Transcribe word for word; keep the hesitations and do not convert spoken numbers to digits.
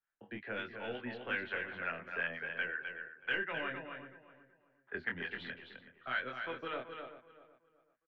because all these players are coming out and saying that they're they're going. It's gonna be interesting. All right, let's flip it up.